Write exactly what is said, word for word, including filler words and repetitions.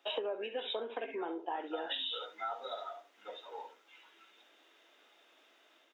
La seva vida són fragmentàries.